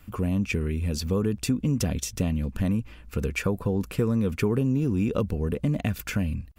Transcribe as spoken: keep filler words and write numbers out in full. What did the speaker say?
grand jury has voted to indict Daniel Penny for the chokehold killing of Jordan Neely aboard an F train.